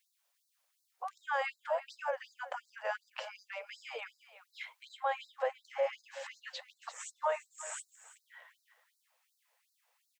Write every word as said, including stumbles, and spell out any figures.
Olha, eu tô aqui olhando, tava olhando aqui no e-mail, e uma ideia feita de profissões.